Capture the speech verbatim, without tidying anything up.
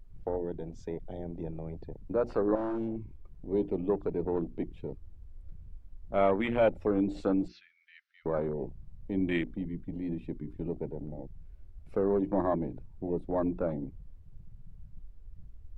forward and say, I am the anointed. That's a wrong way to look at the whole picture. Uh, we had, for instance, in the P Y O, in the P V P leadership, if you look at them now, Feroz Mohammed, who was one time